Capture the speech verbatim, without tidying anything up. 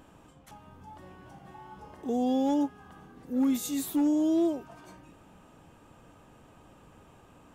おー、おいしそう。